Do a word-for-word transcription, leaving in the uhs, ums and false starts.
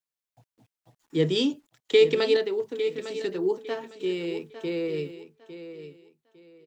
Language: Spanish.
¿Y a ti? ¿Qué, qué máquina te gusta? ¿Qué ejercicio te gusta? ¿Qué, qué, qué,